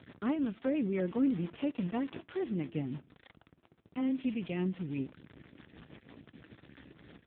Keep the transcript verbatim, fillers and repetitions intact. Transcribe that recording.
I am afraid we are going to be taken back to prison again." And he began to weep.